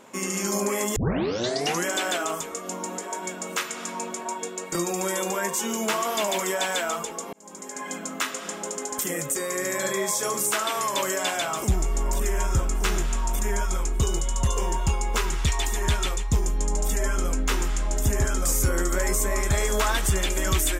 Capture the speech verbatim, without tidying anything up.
You and you, yeah. Doing what you want, yeah. Can't tell this your song, yeah. Ooh, kill 'em, ooh, kill 'em, ooh, ooh, ooh, kill 'em, ooh, kill 'em, ooh, kill 'em. Survey say they watching Nielsen.